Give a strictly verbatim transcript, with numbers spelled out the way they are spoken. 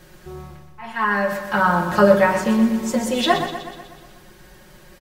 I have um, color grasping synesthesia.